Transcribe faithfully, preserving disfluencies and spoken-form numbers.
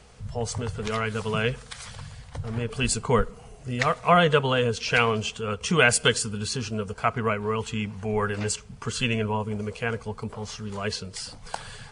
Paul Smith for the R I A A. Uh, may it please the Court. The R I A A has challenged uh, two aspects of the decision of the Copyright Royalty Board in this proceeding involving the mechanical compulsory license.